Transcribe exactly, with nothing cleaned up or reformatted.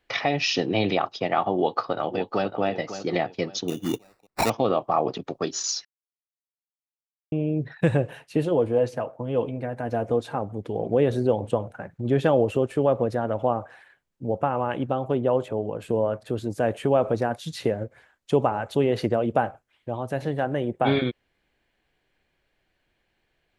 开始那两天，然后我可能会乖乖的写两天作业，之后的话我就不会写。嗯，呵呵，其实我觉得小朋友应该大家都差不多，我也是这种状态。你就像我说去外婆家的话，我爸妈一般会要求我说，就是在去外婆家之前就把作业写掉一半，然后再剩下那一半。嗯